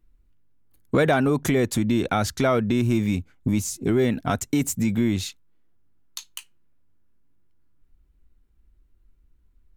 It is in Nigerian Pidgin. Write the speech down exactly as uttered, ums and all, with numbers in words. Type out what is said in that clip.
Weather no clear today as cloud dey heavy with rain at eight degrees.